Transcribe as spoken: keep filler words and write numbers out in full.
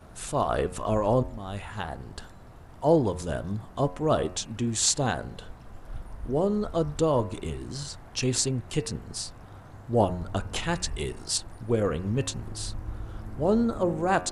Five are on my hand. All of them upright do stand. One a dog is, chasing kittens. One a cat is, wearing mittens. One a rat